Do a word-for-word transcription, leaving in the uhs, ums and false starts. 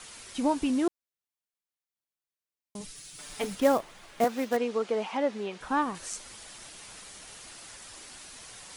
You won't be new. And guilt. Everybody will get ahead of me in class.